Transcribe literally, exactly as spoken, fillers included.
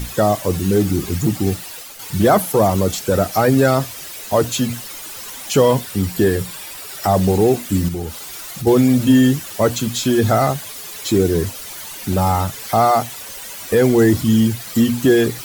ka Odumegwu Ojukwu. Biafra nọchitere anya ọchịchọ nke agbụrụ Igbo bụ ndị ọchịchị ha chere na ha enweghị ike